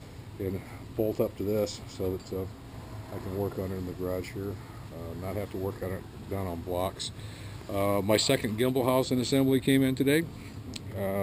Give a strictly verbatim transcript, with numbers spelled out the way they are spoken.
and bolt up to this so that uh, I can work on it in the garage here, uh, not have to work on it down on blocks. Uh, my second gimbal housing assembly came in today. Uh,